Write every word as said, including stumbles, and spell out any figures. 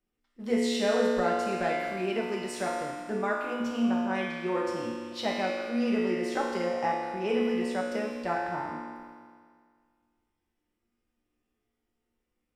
This show is brought to you by Creatively Disruptive, the marketing team behind your team. Check out Creatively Disruptive at creatively disruptive dot com.